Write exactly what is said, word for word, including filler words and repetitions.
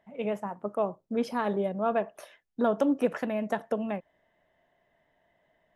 เอกสารประกอบวิชาเรียนว่าแบบเราต้องเก็บคะแนนจากตรงไหน